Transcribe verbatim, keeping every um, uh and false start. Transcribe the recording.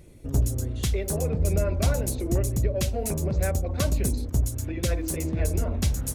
In order for nonviolence to work, your opponent must have a conscience. The United States has none.